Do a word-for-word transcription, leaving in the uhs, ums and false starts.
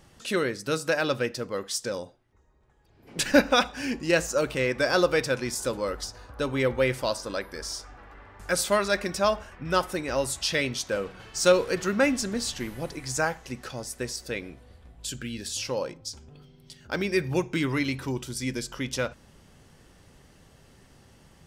Curious, does the elevator work still? Yes, okay, the elevator at least still works, though we are way faster like this. As far as I can tell, nothing else changed though, so it remains a mystery what exactly caused this thing to be destroyed. I mean, it would be really cool to see this creature